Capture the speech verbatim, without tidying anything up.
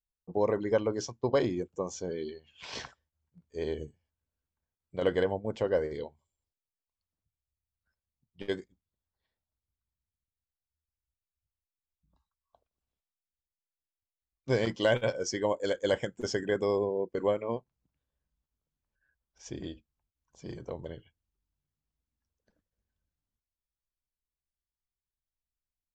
puedo replicar lo que hizo en tu país, entonces eh, no lo queremos mucho acá, digamos. Yo, eh, claro, así como el, el agente secreto peruano, sí, sí, de todas maneras.